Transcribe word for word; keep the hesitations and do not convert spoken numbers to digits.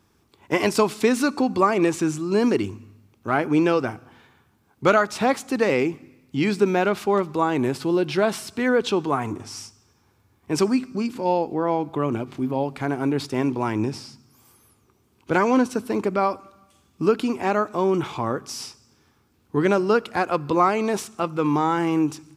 And so physical blindness is limiting, right? We know that. But our text today used the metaphor of blindness will address spiritual blindness. And so we, we've all, we're all grown up. We've all kind of understand blindness. But I want us to think about looking at our own hearts. We're going to look at a blindness of the mind